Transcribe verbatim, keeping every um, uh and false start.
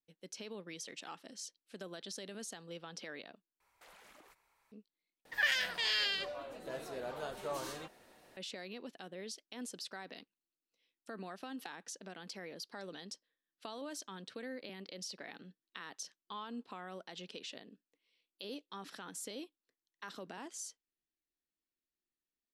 the Table Research Office for the Legislative Assembly of Ontario. That's it, I'm not going any. By sharing it with others and subscribing. For more fun facts about Ontario's Parliament, follow us on Twitter and Instagram at onparleducation et en français arrobas